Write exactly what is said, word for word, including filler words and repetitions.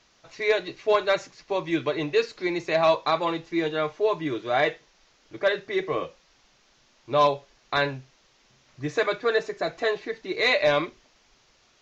four hundred sixty-four views, but in this screen it says how I have only three hundred four views, right? Look at it, people. Now, on December twenty-sixth at ten fifty a m